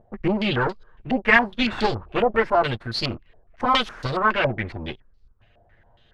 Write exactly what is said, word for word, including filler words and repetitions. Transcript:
హిందీలో the క్యాస్బీ show పునఃప్రసారణ చూసి చాలా సరదాగా అనిపించింది.